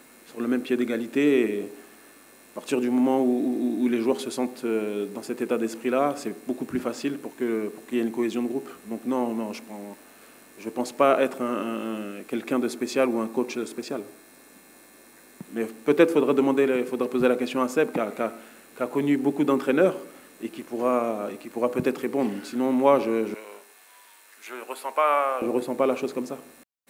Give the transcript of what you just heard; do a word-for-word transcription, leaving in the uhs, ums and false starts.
sur le même pied d'égalité. Et à partir du moment où, où, où les joueurs se sentent dans cet état d'esprit-là, c'est beaucoup plus facile pour que, pour qu'il y ait une cohésion de groupe. Donc non, non, je prends, je pense pas être un, un, quelqu'un de spécial ou un coach spécial. Mais peut-être faudra demander, il faudra poser la question à Seb, qui a, qui a, qui a connu beaucoup d'entraîneurs et qui pourra, et qui pourra peut-être répondre. Sinon, moi, je je, je ressens pas, je ressens pas la chose comme ça.